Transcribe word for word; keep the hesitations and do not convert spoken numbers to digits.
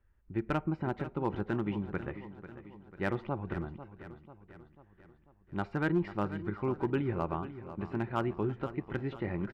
Vypravme se na Čertovo břeteno v Jižních Brdech. Jaroslav Hodrment. Na severních svazích vrcholu Kobylí hlava, kde se nachází pozůstatky tvrziště Hengst,